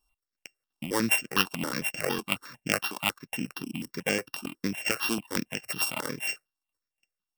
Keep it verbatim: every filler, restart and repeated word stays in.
One to implement, however, natural aptitude to eat, developed through instruction and exercise.